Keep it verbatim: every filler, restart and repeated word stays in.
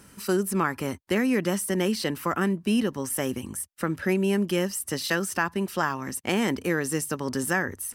Foods Market. They're your destination for unbeatable savings, from premium gifts to show-stopping flowers and irresistible desserts.